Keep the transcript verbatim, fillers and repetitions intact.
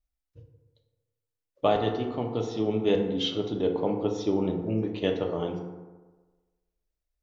Bei der Dekompression werden die Schritte der Kompression in umgekehrter Reihenfolge